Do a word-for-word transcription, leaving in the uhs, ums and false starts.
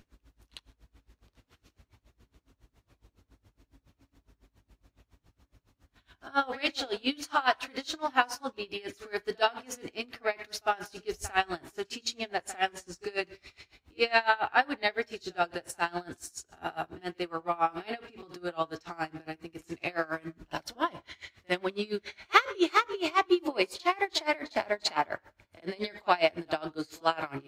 Oh, Rachel, you taught traditional household medias where if the dog gives an incorrect response, you give silence. So teaching him that silence is good. Yeah, I would never teach a dog that silence uh, meant they were wrong. I know people do it all the time, but I think it's an error, and that's why. Then when you, happy, happy, happy voice, chatter, chatter, chatter, chatter, and then you're quiet and the dog goes flat on you,